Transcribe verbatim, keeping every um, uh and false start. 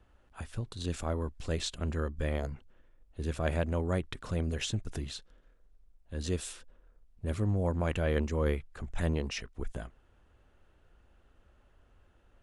I felt as if I were placed under a ban, as if I had no right to claim their sympathies, as if nevermore might I enjoy companionship with them.